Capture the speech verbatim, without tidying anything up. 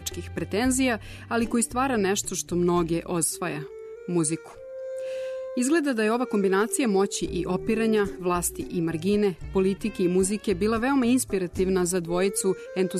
pretenzija, ali koji stvara nešto što mnoge osvaja, muziku. Izgleda da je ova kombinacija moći i opiranja, vlasti i margine, politike i muzike bila veoma inspirativna za dvojicu entuziasta